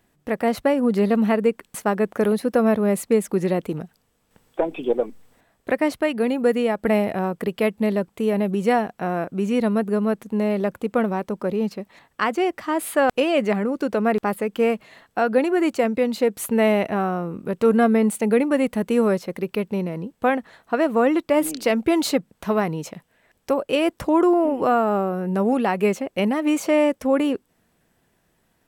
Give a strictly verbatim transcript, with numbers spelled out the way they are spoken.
પ્રકાશભાઈ, હું જેલમ હાર્દિક સ્વાગત કરું છું તમારું એસબીએસ ગુજરાતીમાં. Thank you Jhelum. પ્રકાશભાઈ, ઘણી બધી આપણે ક્રિકેટને લગતી અને બીજા બીજી રમતગમતને લગતી પણ વાતો કરીએ છીએ. આજે ખાસ એ જાણવું હતું તમારી પાસે કે ઘણી બધી ચેમ્પિયનશિપ્સ ને ટુર્નામેન્ટ્સ ને ઘણી બધી થતી હોય છે ક્રિકેટની ને એની, પણ હવે વર્લ્ડ ટેસ્ટ ચેમ્પિયનશિપ થવાની છે, તો એ થોડું નવું લાગે છે. એના વિશે થોડી